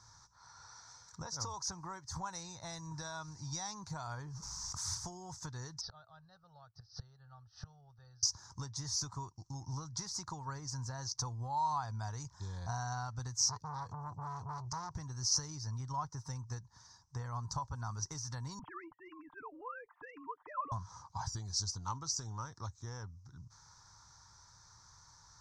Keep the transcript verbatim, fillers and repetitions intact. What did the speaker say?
Let's oh. talk some Group twenty, and um, Yanko forfeited. I, I never like to see it, and I'm sure there's logistical logistical reasons as to why, Matty. Yeah. Uh, but it's we're deep into the season. You'd like to think that they're on top of numbers. Is it an injury thing? Is it a work thing? What's going on? I think it's just a numbers thing, mate. Like, yeah.